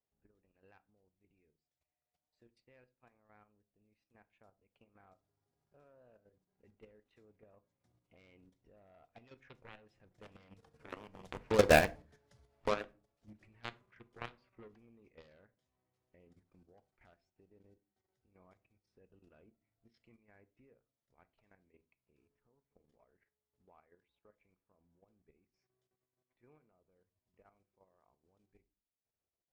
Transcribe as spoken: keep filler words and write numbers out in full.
uploading a lot more videos. So today I was playing around with the new snapshot that came out uh, a day or two ago, and uh, I know tripwires have been in for even before that, but you can have tripwires floating in the air, and you can walk past it, and it, you know, I can set a light. This gave me an idea. Why can't I make a telephone wire, wire stretching from one base to another, down far on one big